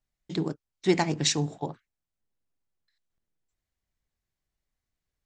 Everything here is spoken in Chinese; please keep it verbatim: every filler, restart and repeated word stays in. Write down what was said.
对我最大一个收获。